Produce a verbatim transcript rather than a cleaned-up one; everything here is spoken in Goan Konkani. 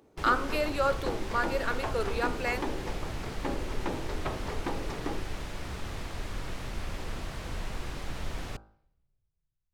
आमगेर यो तूं, मागीर आमी करुया प्लॅन.